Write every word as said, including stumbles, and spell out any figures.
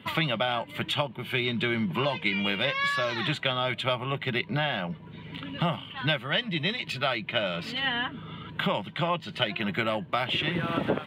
thing about photography and doing vlogging with it, so we're just going over to have a look at it now. Oh, never ending, isn't it, today, Kirst? Yeah. God, the cards are taking a good old bashing.